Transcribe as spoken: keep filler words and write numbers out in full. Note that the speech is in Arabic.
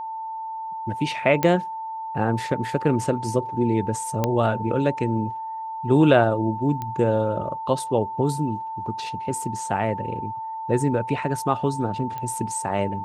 مفيش حاجة. أنا مش مش فاكر المثال بالظبط بيقول إيه، بس هو بيقول لك إن لولا وجود آه، قسوة وحزن ما كنتش هتحس بالسعادة يعني. لازم يبقى في حاجة اسمها حزن عشان تحس بالسعادة.